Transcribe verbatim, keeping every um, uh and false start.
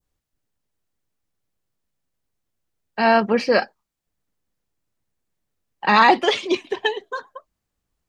呃，不是。哎，对，你对。